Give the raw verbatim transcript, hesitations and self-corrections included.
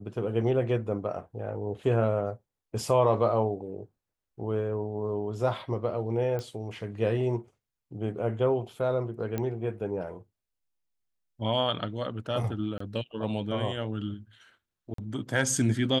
بتبقى جميلة جدا بقى، يعني فيها إثارة بقى و... و... و- وزحمة بقى وناس ومشجعين. بيبقى الجو فعلا بيبقى جميل جدا يعني. اه، الاجواء بتاعت الدوره الرمضانيه اه. وال... والض- تحس ان في